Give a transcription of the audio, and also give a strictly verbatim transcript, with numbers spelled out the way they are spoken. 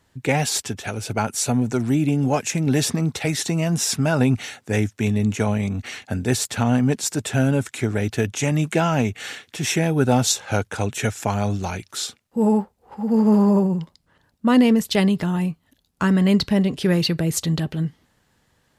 guests to tell us about some of the reading, watching, listening, tasting and smelling they've been enjoying. And this time it's the turn of curator Jenny Guy to share with us her Culture File likes. Oh, oh. My name is Jenny Guy. I'm an independent curator based in Dublin.